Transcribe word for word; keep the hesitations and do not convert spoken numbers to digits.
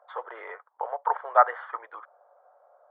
sobre... Vamos aprofundar nesse filme do...